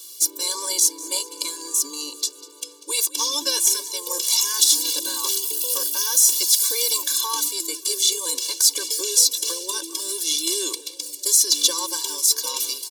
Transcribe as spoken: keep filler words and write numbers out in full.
Families make ends meet. We've all got something we're passionate about. For us, it's creating coffee that gives you an extra boost for what moves you. This is Java House Coffee.